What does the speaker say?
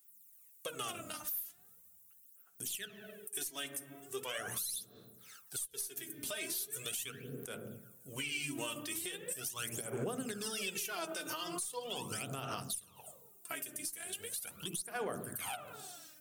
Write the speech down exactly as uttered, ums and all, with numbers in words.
but not enough. The ship is like the virus. The specific place in the ship that we want to hit is like that one in a million shot that Han Solo got. Not Han Solo. I get these guys mixed up. Luke Skywalker got.